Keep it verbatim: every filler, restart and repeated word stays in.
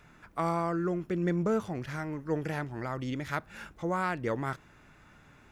เอ่อลงเป็นเมมเบอร์ของทางโรงแรมของเราดีไหมครับเพราะว่าเดี๋ยวมา